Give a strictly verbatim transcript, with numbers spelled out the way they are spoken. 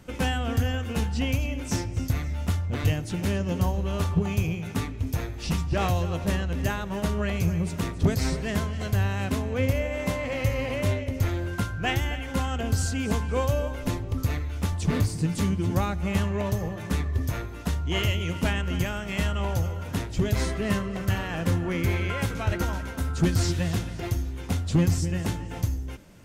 The fella in blue jeans, dancing with an older queen. She dolled up in her diamond rings, twisting the night away. Man, you wanna see her go, twisting to the rock and roll. Yeah, you'll find the young and old, twisting the night away. Everybody come on. Twisting, twisting